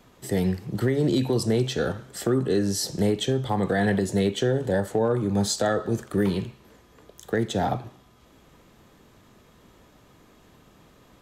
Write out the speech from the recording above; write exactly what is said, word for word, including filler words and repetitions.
thing. Green equals nature. Fruit is nature. Pomegranate is nature. Therefore, you must start with green. Great job.